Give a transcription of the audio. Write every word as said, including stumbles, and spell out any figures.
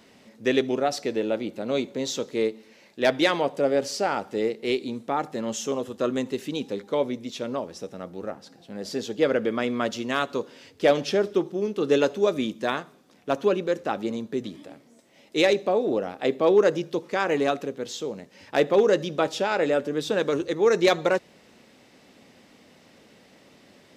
delle burrasche della vita. Noi penso che le abbiamo attraversate e in parte non sono totalmente finite. Il Covid diciannove è stata una burrasca, cioè nel senso, chi avrebbe mai immaginato che a un certo punto della tua vita la tua libertà viene impedita e hai paura, hai paura di toccare le altre persone, hai paura di baciare le altre persone, hai paura di abbracciare.